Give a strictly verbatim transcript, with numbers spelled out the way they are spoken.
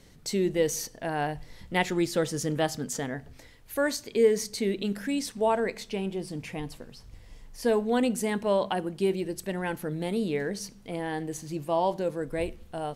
to this uh, Natural Resources Investment Center. First is to increase water exchanges and transfers. So one example I would give you that's been around for many years, and this has evolved over a great uh,